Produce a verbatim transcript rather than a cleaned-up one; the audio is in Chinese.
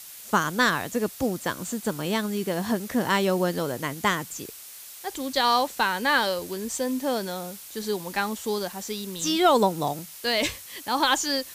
法纳尔这个部长是怎么样的一个很可爱又温柔的男大姐。那主角法纳尔文森特呢，就是我们刚刚说的，他是一名肌肉龙龙，对，然后他是